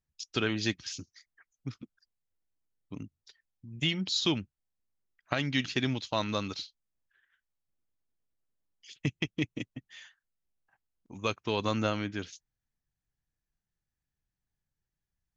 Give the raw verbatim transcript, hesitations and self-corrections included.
Tutturabilecek misin? Dim sum hangi ülkenin mutfağındandır? Uzak Doğu'dan devam ediyoruz.